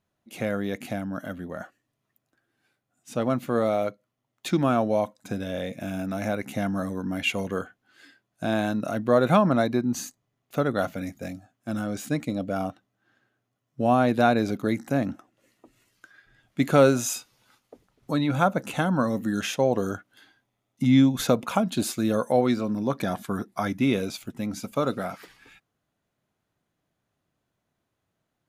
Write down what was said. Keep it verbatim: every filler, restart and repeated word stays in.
carry a camera everywhere. So I went for a two mile walk today and I had a camera over my shoulder and I brought it home and I didn't photograph anything. And I was thinking about why that is a great thing. Because when you have a camera over your shoulder, you subconsciously are always on the lookout for ideas, for things to photograph.